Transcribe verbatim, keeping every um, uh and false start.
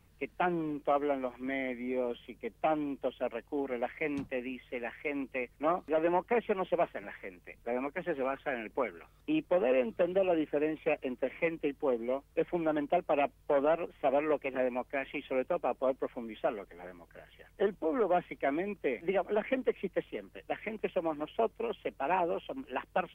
que tanto hablan los medios y que tanto se recurre, la gente dice, la gente, ¿no? La democracia no se basa en la gente, la democracia se basa en el pueblo. Y poder entender la diferencia entre gente y pueblo es fundamental para poder saber lo que es la democracia y sobre todo para poder profundizar lo que es la democracia. El pueblo básicamente, digamos, la gente existe siempre, la gente somos nosotros separados, son las personas